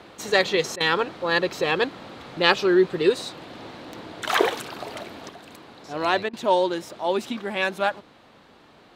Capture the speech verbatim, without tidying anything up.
This is actually a salmon, Atlantic salmon, naturally reproduce. And what I've been told is always keep your hands wet.